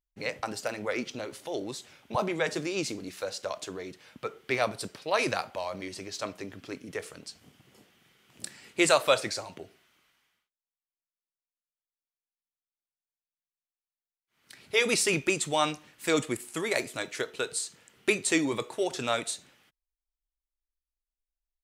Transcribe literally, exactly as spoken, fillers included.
it, understanding where each note falls, might be relatively easy when you first start to read, but being able to play that bar of music is something completely different. Here's our first example. Here we see beat one filled with three eighth note triplets, beat two with a quarter note,